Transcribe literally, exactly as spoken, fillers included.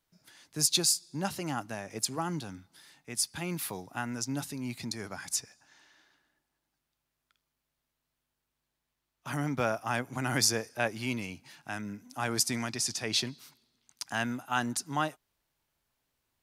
There's just nothing out there. It's random, it's painful, and there's nothing you can do about it. I remember I, when I was at, at uni, um, I was doing my dissertation, um, and my